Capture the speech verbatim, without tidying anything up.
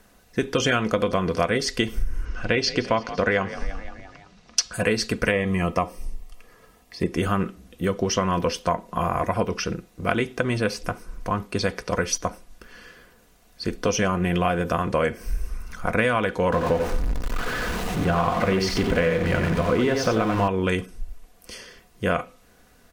Sitten tosiaan katsotaan tuota riski, riskifaktoria, riskipreemiota. Sitten ihan joku sana tuosta rahoituksen välittämisestä, pankkisektorista. Sitten tosiaan niin laitetaan toi reaalikorko ja riskipreemio niin tuohon I S L-malliin. Ja